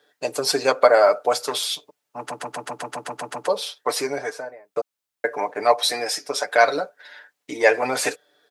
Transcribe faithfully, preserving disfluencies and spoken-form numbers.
Entonces ya para puestos, pues sí es necesaria. Entonces como que no, pues sí necesito sacarla y algunas